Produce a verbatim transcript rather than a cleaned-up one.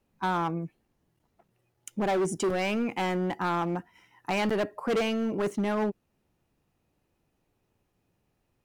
um, what I was doing. And um, I ended up quitting with no